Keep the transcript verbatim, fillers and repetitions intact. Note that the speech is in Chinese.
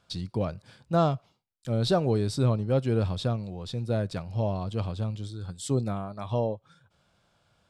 习惯。那呃，像我也是齁，你不要觉得好像我现在讲话、啊、就好像就是很顺啊，然后